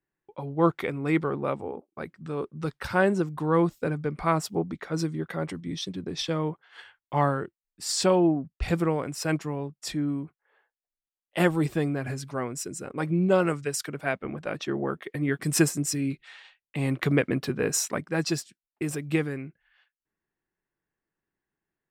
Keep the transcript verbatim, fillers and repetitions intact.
a work and labor level, like the the kinds of growth that have been possible because of your contribution to this show are so pivotal and central to everything that has grown since then. Like none of this could have happened without your work and your consistency and commitment to this. Like that just is a given.